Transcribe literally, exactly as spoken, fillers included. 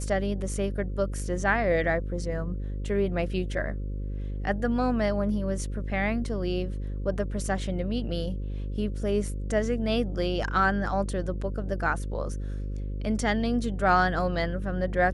studied the sacred books desired, I presume, to read my future. At the moment when he was preparing to leave with the procession to meet me, he placed designately on the altar the book of the Gospels, intending to draw an omen from the direct